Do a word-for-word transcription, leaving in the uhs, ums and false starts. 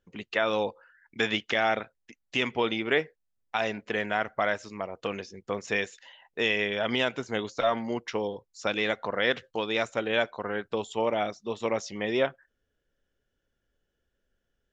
complicado dedicar ti- tiempo libre a entrenar para esos maratones. Entonces, eh, a mí antes me gustaba mucho salir a correr, podía salir a correr dos horas, dos horas y media